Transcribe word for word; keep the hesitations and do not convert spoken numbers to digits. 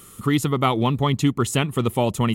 increase of about one point two percent for the fall twenty